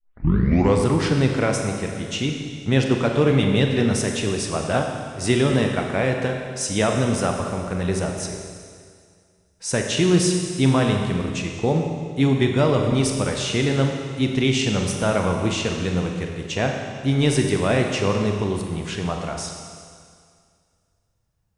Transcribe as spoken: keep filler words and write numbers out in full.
Разрушены красные кирпичи, между которыми медленно сочилась вода, зеленая какая-то, с явным запахом канализации. Сочилась и маленьким ручейком, и убегала вниз по расщелинам и трещинам старого выщербленного кирпича, и не задевая черный полусгнивший матрас.